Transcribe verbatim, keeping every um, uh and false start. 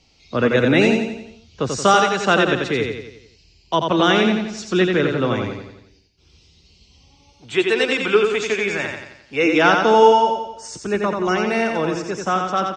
और अगर नहीं तो सारे के सारे बच्चे अपलाइन स्प्लिट पेल खुलवाएंगे। जितने भी ब्लू फिशरीज हैं ये या तो स्प्लिट अपलाइन है और इसके साथ साथ